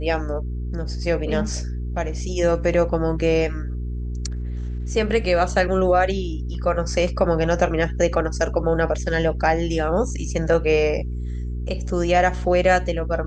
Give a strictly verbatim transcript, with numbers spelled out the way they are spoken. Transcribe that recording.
digamos, no sé si Sí. opinás parecido, pero como que mm, siempre que vas a algún lugar y, y conoces, como que no terminás de conocer como una persona local, digamos, y siento que estudiar afuera te lo permite